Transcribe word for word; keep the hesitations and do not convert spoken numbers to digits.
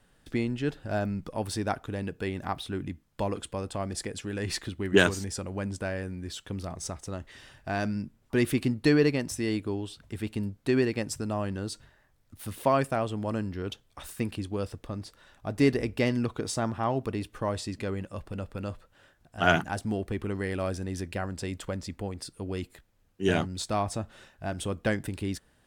be injured. Um, but obviously that could end up being absolutely bollocks by the time this gets released, because we're recording yes. this on a Wednesday and this comes out on Saturday. Um, but if he can do it against the Eagles, if he can do it against the Niners, for five thousand one hundred, I think he's worth a punt. I did again look at Sam Howell, but his price is going up and up and up. Um, uh, as more people are realising he's a guaranteed twenty points a week yeah. um, starter. Um, so I don't think he's